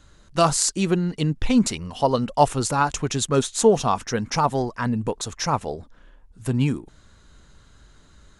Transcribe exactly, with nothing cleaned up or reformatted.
Thus, even in painting, Holland offers that which is most sought after in travel and in books of travel, the new.